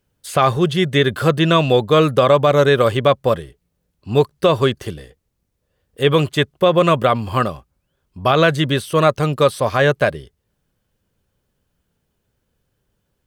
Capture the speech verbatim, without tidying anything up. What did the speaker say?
ସାହୁଜୀ ଦୀର୍ଘଦିନ ମୋଗଲ ଦରବାରରେ ରହିବା ପରେ ମୁକ୍ତ ହୋଇଥିଲେ ଏବଂ ଚିତ୍ପବନ ବ୍ରାହ୍ମଣ ବାଲାଜୀ ବିଶ୍ୱନାଥଙ୍କ ସହାୟତାରେ